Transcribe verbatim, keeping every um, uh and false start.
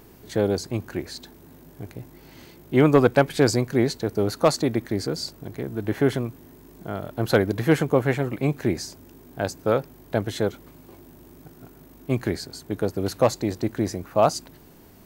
is increased. Okay. Even though the temperature is increased, if the viscosity decreases, okay, the diffusion uh, I am sorry the diffusion coefficient will increase as the temperature increases, because the viscosity is decreasing fast